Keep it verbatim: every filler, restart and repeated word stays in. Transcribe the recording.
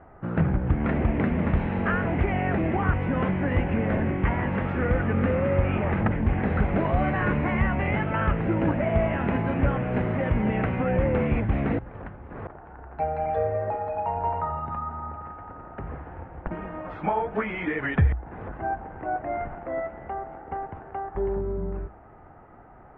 Smoke weed every day.